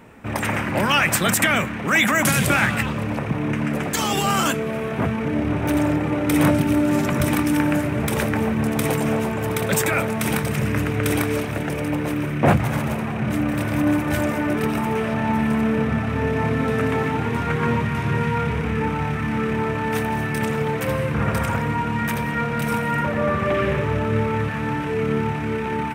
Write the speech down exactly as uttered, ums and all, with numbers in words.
All right, let's go. Regroup and back. Go on! Let's go.